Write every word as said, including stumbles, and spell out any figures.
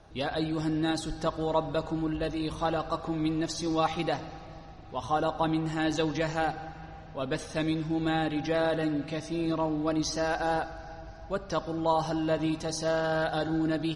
يا أيها الناس اتقوا ربكم الذي خلقكم من نفس واحدة وخلق منها زوجها وبث منهما رجالا كثيرا ونساء واتقوا الله الذي تساءلون به